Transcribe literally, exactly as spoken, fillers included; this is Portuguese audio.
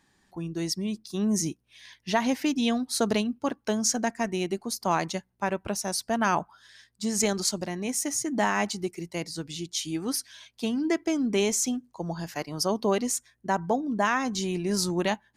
em dois mil e quinze já referiam sobre a importância da cadeia de custódia para o processo penal, dizendo sobre a necessidade de critérios objetivos que independessem, como referem os autores, da bondade e lisura